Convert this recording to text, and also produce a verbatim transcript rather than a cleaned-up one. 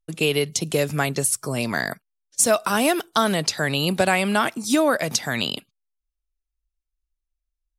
obligated to give my disclaimer. So I am an attorney, but I am not your attorney.